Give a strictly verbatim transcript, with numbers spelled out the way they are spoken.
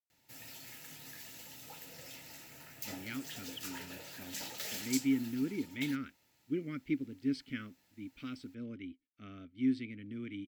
And the outcomes we want. So it may be an annuity, it may not. We don't want people to discount the possibility of using an annuity